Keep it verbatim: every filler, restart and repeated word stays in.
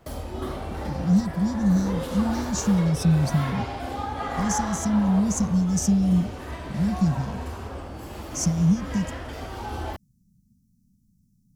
Heck, we even have international listeners now. I saw someone recently listening in Reykjavik. So I hope that